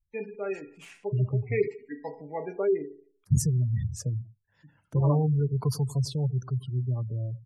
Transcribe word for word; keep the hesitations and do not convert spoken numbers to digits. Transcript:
bien détaillé. Si je suis pas concentré, je vais pas pouvoir détailler. C'est vrai, c'est vrai. T'as vraiment de concentration en fait quand tu regardes. Euh...